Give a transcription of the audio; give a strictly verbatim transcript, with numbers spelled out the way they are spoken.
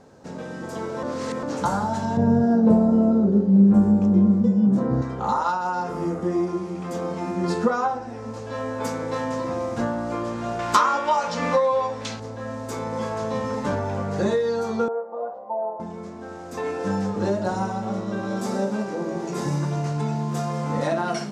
I love you. I hear babies cry. I watch them grow. They'll learn much more than I'll ever know. And I